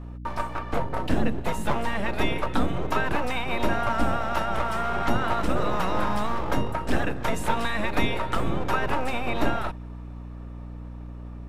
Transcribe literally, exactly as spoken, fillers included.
धरती सुनहरे अंबर नीला, धरती सुनहरे अंबर नीला।